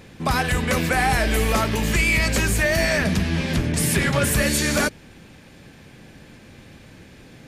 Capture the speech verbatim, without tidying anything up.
Palio, meu velho, logo vinha dizer, se você tiver